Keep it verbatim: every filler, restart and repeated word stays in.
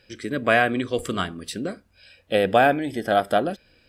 Bayern Münih Hoffenheim maçında. E, Bayern Münihli taraftarlar